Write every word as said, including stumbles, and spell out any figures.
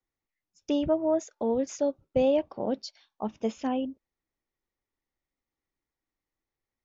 Steve was also player-coach of the side.